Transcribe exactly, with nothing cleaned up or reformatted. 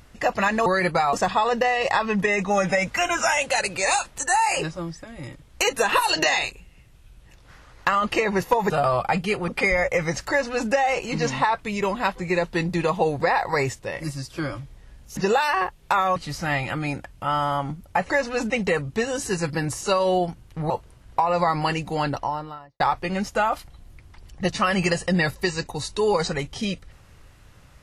Up and I know worried about it's a holiday. I'm in bed going, thank goodness I ain't got to get up today. That's what I'm saying. It's a holiday. I don't care if it's fourth. So I get with care if it's Christmas Day. You're mm-hmm. just happy you don't have to get up and do the whole rat race thing. This is true. July, I don't know what you're saying. I mean, um, at Christmas, I think that businesses have been so, well, all of our money going to online shopping and stuff. They're trying to get us in their physical store, so they keep